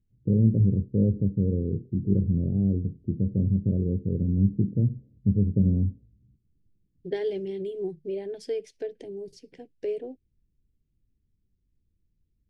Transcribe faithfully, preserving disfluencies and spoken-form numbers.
preguntas y respuestas sobre cultura general, quizás podemos hacer algo sobre música. No sé si te animas. Dale, me animo. Mira, no soy experta en música, pero